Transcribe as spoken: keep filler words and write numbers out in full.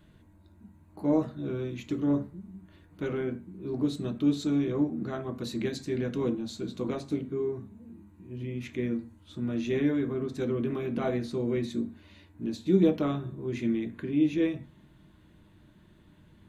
ko iš tikrųjų per ilgus metus jau galima pasigesti Lietuvoje, nes stogastulpių ryškiai sumažėjo, įvairūs tie draudimai davė savo vaisių, nes jų vietą užėmė kryžiai,